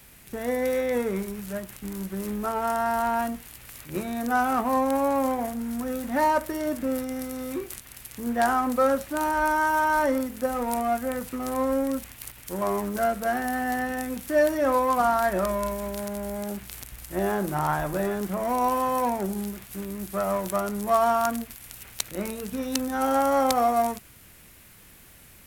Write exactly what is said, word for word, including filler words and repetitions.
say that you'll be mine. In our home we'd happy be, down beside the water flows, along the banks of the old Ohio. And I went home between twelve and one, thinking of